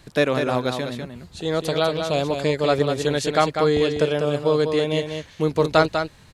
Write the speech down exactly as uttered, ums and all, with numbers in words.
certeros en las ocasiones, ¿no? Sí, no, está claro, ¿no? Sabemos que con las dimensiones de ese campo y el terreno de juego que tiene, muy importante,